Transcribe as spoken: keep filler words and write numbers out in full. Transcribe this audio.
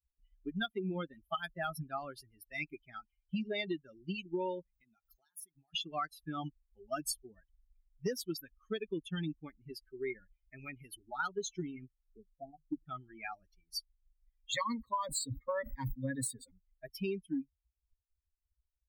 With nothing more than five thousand dollars in his bank account, he landed the lead role in the classic martial arts film Bloodsport. This was the critical turning point in his career, and when his wildest dreams would fast become realities. Jean-Claude's superb athleticism, attained through